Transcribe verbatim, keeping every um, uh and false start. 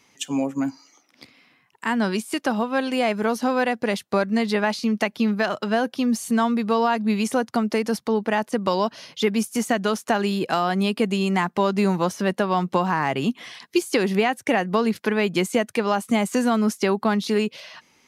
čo môžeme. Áno, vy ste to hovorili aj v rozhovore pre Športnet, že vašim takým veľ, veľkým snom by bolo, ak by výsledkom tejto spolupráce bolo, že by ste sa dostali uh, niekedy na pódium vo Svetovom pohári. Vy ste už viackrát boli v prvej desiatke, vlastne aj sezónu ste ukončili.